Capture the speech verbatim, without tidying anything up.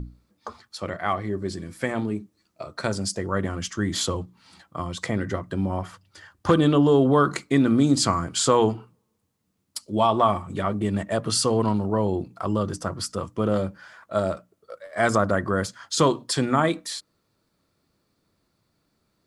So they're out here visiting family. Uh, cousins stay right down the street. So I uh, just came to drop them off, putting in a little work in the meantime. So voila, y'all getting an episode on the road. I love this type of stuff. But uh, uh, as I digress, so tonight,